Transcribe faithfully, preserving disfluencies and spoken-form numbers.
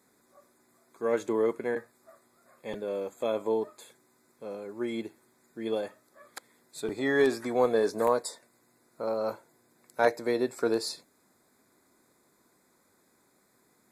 garage door opener, and a five volt uh, reed relay. So here is the one that is not uh, activated for this